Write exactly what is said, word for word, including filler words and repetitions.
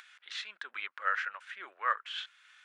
He seemed to be a person of few words.